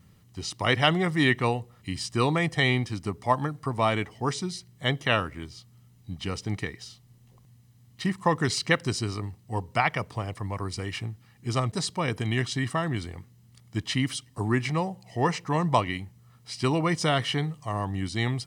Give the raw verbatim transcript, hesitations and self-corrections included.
Despite having a vehicle, he still maintained his department-provided horses and carriages, just in case. Chief Croker's skepticism, or backup plan for motorization, is on display at the New York City Fire Museum. The chief's original horse-drawn buggy still awaits action on our museum's